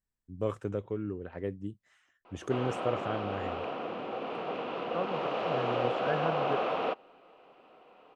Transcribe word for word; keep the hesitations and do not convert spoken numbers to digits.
الضغط ده كله والحاجات دي مش كل الناس تعرف تتعامل معاها يعني. طبعا يعني مش اي حد